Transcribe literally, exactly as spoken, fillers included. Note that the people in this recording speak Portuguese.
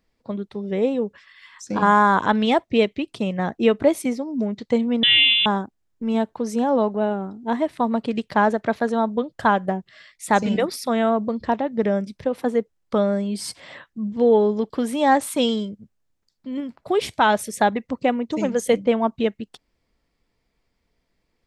quando tu veio, Sim. a, a minha pia é pequena e eu preciso muito terminar a minha cozinha logo, a, a reforma aqui de casa para fazer uma bancada, sabe? Meu Sim. sonho é uma bancada grande para eu fazer pães, bolo, cozinhar assim, hum, com espaço, sabe? Porque é muito ruim Sim, você sim. ter uma pia pequena.